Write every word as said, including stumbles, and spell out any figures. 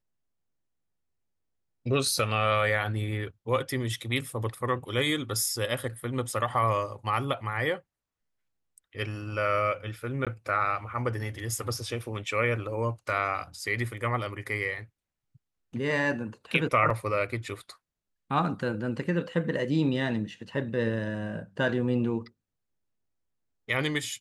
بص انا يعني وقتي مش كبير فبتفرج قليل، بس اخر فيلم بصراحة معلق معايا ال- الفيلم بتاع محمد هنيدي، لسه بس شايفه من شوية، اللي هو بتاع صعيدي في الجامعة الأمريكية يعني. يا ده انت بتحب اكيد تتفرج. تعرفه ده، اكيد شفته. اه انت ده انت كده بتحب القديم يعني مش بتحب آه، بتاع اليومين دول. يعني مش